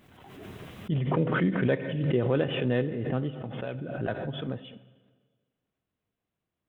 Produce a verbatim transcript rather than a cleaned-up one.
Il conclut que l'activité relationnelle est indispensable à la consommation.